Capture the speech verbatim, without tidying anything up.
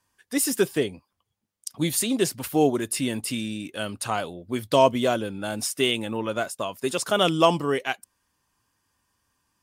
this is the thing. We've seen this before with a T N T um, title with Darby Allin and Sting and all of that stuff. They just kind of lumber it at